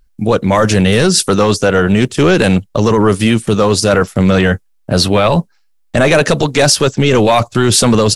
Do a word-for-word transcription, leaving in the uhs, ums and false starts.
what margin is for those that are new to it, and a little review for those that are familiar as well. And I got a couple guests with me to walk through some of those